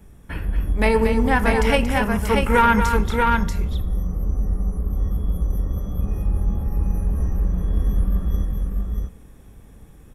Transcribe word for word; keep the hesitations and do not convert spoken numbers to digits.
May we never May take we never them for take granted. Them for granted.